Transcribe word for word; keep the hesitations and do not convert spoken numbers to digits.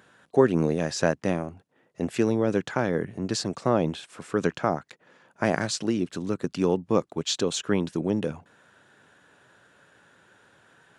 Accordingly, I sat down, and feeling rather tired and disinclined for further talk, I asked leave to look at the old book which still screened the window.